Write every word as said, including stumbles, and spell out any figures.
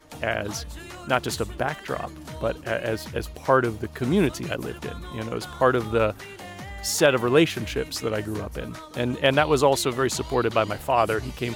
as not just a backdrop, but as as part of the community I lived in, you know, as part of the set of relationships that I grew up in. And and that was also very supported by my father. He came